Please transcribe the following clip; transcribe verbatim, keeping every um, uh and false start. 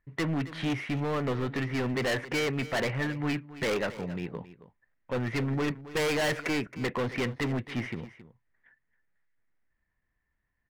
Muchísimo nosotros hicimos, mira, es que mi pareja es muy pega conmigo. Cuando decimos muy pega es que me consiente muchísimo.